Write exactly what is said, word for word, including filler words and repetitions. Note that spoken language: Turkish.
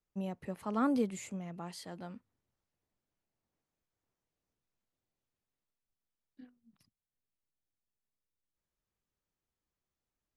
mi yapıyor falan diye düşünmeye başladım.